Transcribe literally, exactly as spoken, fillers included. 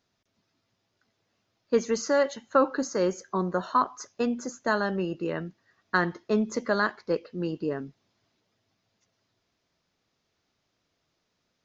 His research focuses on the hot interstellar medium and intergalactic medium.